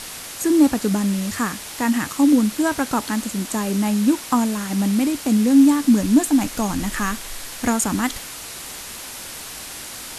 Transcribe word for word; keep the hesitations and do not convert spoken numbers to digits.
ซึ่งในปัจจุบันนี้ค่ะการหาข้อมูลเพื่อประกอบการตัดสินใจในยุคออนไลน์มันไม่ได้เป็นเรื่องยากเหมือนเมื่อสมัยก่อนนะคะเราสามารถ